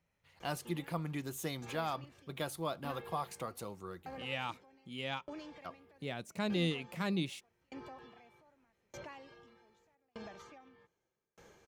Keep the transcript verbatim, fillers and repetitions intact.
ask you to come and do the same job, but guess what? Now the clock starts over again. Yeah, yeah, yep. yeah. It's kind of, kind of.